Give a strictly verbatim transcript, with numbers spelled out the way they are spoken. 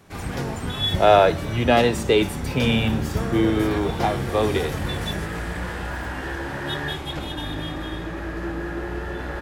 uh, United States teens who have voted.